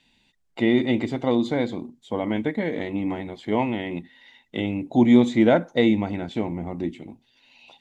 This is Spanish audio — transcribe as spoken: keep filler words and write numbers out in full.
¿Qué, en qué se traduce eso? Solamente que en imaginación, en, en curiosidad e imaginación, mejor dicho, ¿no?